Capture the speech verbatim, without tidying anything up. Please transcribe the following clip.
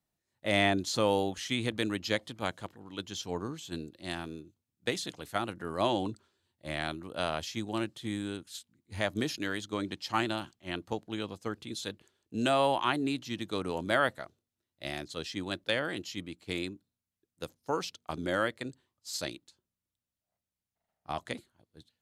And so she had been rejected by a couple of religious orders and, and basically founded her own. And uh, she wanted to have missionaries going to China. And Pope Leo the thirteenth said, no, I need you to go to America. And so she went there, and she became the first American saint. Okay.